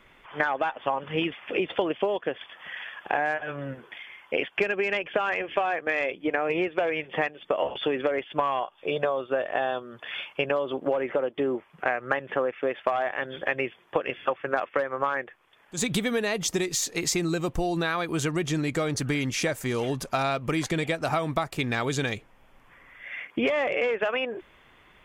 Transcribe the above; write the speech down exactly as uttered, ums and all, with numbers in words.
now that's on, he's he's fully focused. Um, it's going to be an exciting fight, mate. You know, he is very intense, but also he's very smart. He knows that um, he knows what he's got to do uh, mentally for this fight, and, and he's putting himself in that frame of mind. Does it give him an edge that it's it's in Liverpool now? It was originally going to be in Sheffield, uh, but he's going to get the home backing now, isn't he? Yeah, it is. I mean,